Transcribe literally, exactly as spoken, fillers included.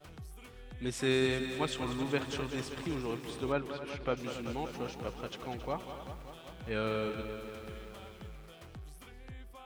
Mais c'est moi sur l'ouverture d'esprit où j'aurais plus de mal parce que je suis pas musulman, tu vois, je suis pas pratiquant ou quoi. Et euh,